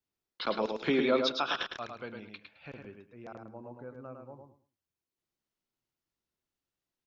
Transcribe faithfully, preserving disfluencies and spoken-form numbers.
Cafodd peiriant arbennig hefyd ei anfon o Gaernarfon.